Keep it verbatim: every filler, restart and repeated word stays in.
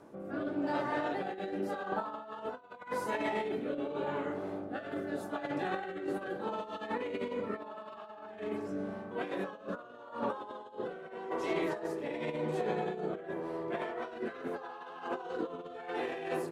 From the heavens above, our Savior left the splendors of glory bright. With a humble birth, Jesus came to earth.